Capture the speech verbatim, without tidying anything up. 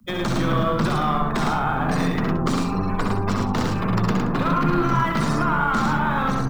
It's your dark night. Come light smile.